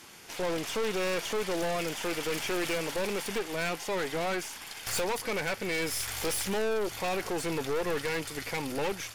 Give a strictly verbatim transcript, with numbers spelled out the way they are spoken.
flowing through there, through the line and through the venturi down the bottom. It's a bit loud, sorry guys. So what's going to happen is the small particles in the water are going to become lodged